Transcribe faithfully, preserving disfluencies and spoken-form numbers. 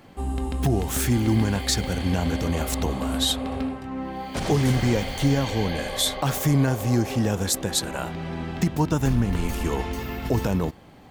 Πού οφείλουμε να ξεπερνάμε τον εαυτό μας. Ολυμπιακοί Αγώνες Αθήνα δύο χιλιάδες τέσσερα. Τίποτα δεν μένει ίδιο όταν ο